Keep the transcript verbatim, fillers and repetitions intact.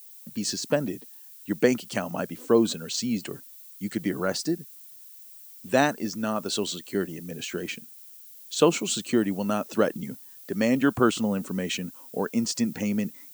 be suspended. Your bank account might be frozen or seized, or you could be arrested. That is not the Social Security Administration. Social Security will not threaten you, demand your personal information, or instant payment